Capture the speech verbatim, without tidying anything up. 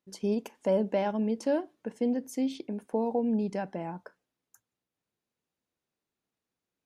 Die Bibliothek Velbert-Mitte befindet sich im Forum Niederberg.